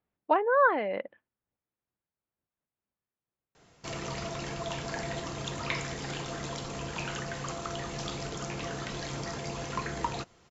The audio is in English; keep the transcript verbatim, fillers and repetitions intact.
Why not?